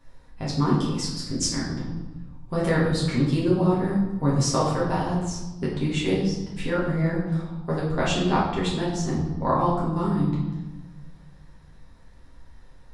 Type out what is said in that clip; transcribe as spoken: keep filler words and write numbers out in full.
As my case was concerned, whether it was drinking the water, or the sulfur baths, the douches, the pure air, or the Prussian doctor's medicine, or all combined,